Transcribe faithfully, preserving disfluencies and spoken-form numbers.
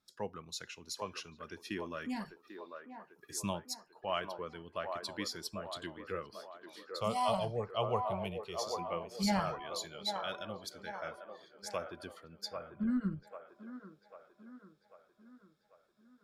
problem or sexual dysfunction, but they feel like yeah. it's not quite where they would like it to be, so it's more to do with growth. So yeah. I, I work I work in many cases in both yeah. scenarios, you know, so, and, and obviously they have slightly different... Uh, mm.